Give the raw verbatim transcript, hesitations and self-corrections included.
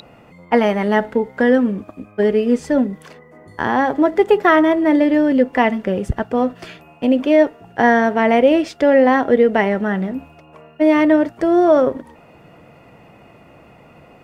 അല്ലേ, നല്ല പൂക്കളും ബെറീസും മൊത്തത്തിൽ കാണാൻ നല്ലൊരു ലുക്കാണ് ഗൈസ്. അപ്പോൾ എനിക്ക് വളരെ ഇഷ്ടമുള്ള ഒരു ബയോമാണ്. അപ്പോൾ ഞാൻ ഓർത്തു